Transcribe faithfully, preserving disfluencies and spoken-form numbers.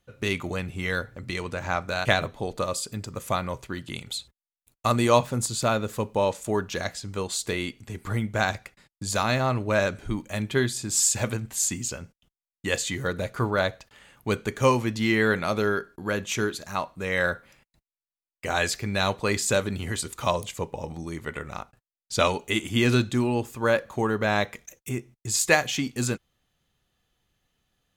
a big win here and be able to have that catapult us into the final three games. On the offensive side of the football for Jacksonville State, they bring back Zion Webb, who enters his seventh season. Yes, you heard that correct. With the COVID year and other red shirts out there, guys can now play seven years of college football, believe it or not. So it, he is a dual threat quarterback. It, his stat sheet isn't